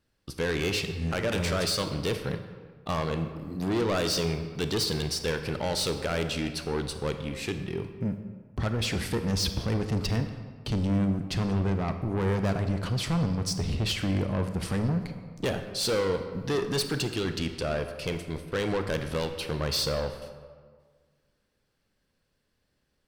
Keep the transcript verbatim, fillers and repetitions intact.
variation. I got to try something different. Um, and realizing the dissonance there can also guide you towards what you should do. Mm. Progress your fitness, play with intent. Can you tell me a little bit about where that idea comes from and what's the history of the framework? Yeah, so th- this particular deep dive came from a framework I developed for myself